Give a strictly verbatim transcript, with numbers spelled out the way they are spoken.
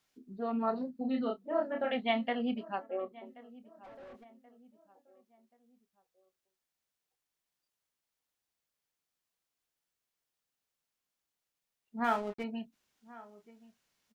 जो normal movies होती है उनमें थोड़ी जेंटल ही दिखाते हो तुम। हाँ मुझे भी।